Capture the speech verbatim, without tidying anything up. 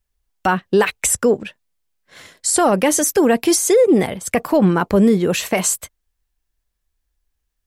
lackskor. Sagas stora kusiner ska komma på nyårsfest.